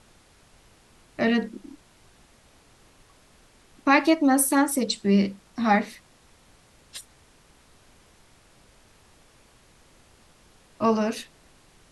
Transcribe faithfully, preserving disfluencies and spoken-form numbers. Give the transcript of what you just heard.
Öyle fark etmez, sen seç bir harf. Olur.